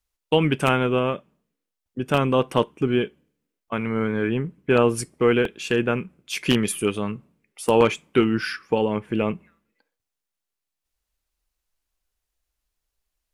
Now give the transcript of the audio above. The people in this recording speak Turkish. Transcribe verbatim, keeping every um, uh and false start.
Son bir tane daha bir tane daha tatlı bir anime önereyim. Birazcık böyle şeyden çıkayım istiyorsan. Savaş, dövüş falan filan.